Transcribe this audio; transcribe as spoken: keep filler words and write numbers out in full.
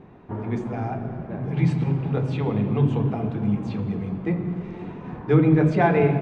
di questa ristrutturazione, non soltanto edilizia ovviamente. Devo ringraziare